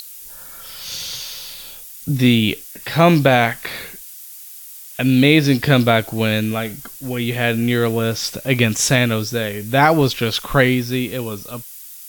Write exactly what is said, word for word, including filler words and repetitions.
the comeback, amazing comeback win, like what you had in your list against San Jose. That was just crazy. It was a